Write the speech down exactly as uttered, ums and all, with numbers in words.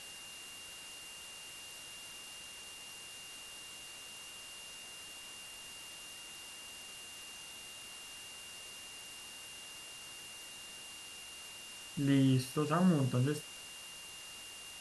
Listo, Samu. Entonces